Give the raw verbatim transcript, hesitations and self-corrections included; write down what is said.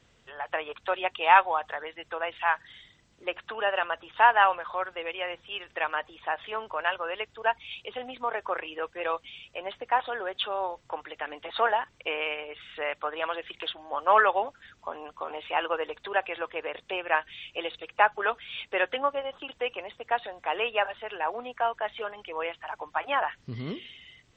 la trayectoria que hago a través de toda esa lectura dramatizada, o mejor debería decir dramatización con algo de lectura, es el mismo recorrido, pero en este caso lo he hecho completamente sola. Es, eh, podríamos decir que es un monólogo con, con ese algo de lectura que es lo que vertebra el espectáculo, pero tengo que decirte que en este caso en Calella va a ser la única ocasión en que voy a estar acompañada. Uh-huh.